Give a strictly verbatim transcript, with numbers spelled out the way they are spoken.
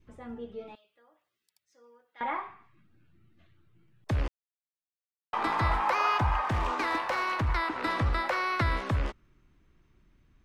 Isang video na ito. So, tara!